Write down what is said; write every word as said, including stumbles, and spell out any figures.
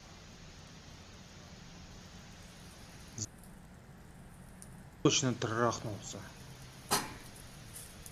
Точно трахнулся.